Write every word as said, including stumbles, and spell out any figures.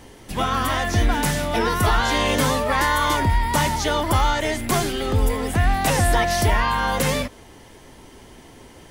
Watching and watching around, fight your hardest but lose. It's like shouting.